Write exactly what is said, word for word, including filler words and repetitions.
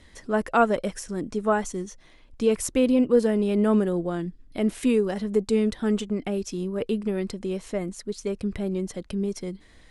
Like other excellent devices, the expedient was only a nominal one, and few out of the doomed one hundred and eighty were ignorant of the offence which their companions had committed.